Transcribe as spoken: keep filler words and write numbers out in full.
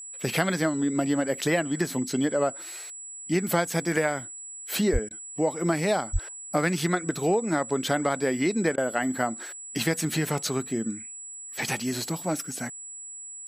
Vielleicht kann mir das ja mal jemand erklären, wie das funktioniert, aber jedenfalls hatte der viel, wo auch immer her. Aber wenn ich jemanden betrogen habe und scheinbar hat er jeden, der da reinkam, ich werde es ihm vierfach zurückgeben. Vielleicht hat Jesus doch was gesagt.